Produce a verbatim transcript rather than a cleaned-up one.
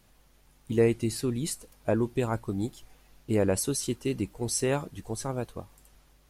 Il a été soliste à l'Opéra-Comique et à la Société des concerts du Conservatoire.